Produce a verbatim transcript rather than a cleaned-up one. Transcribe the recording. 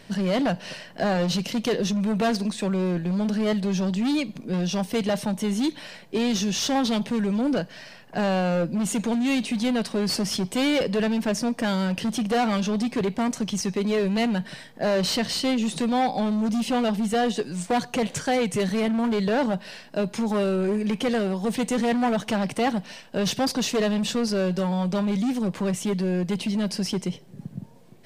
réel. Euh, j'écris, je me base donc sur le, le monde réel d'aujourd'hui, euh, j'en fais de la fantaisie et je change un peu le monde. Euh, mais c'est pour mieux étudier notre société, de la même façon qu'un critique d'art a un jour dit que les peintres qui se peignaient eux-mêmes euh, cherchaient justement, en modifiant leur visage, voir quels traits étaient réellement les leurs, euh, pour euh, lesquels reflétaient réellement leur caractère. Euh, je pense que je fais la même chose dans, dans mes livres pour essayer de, d'étudier notre société.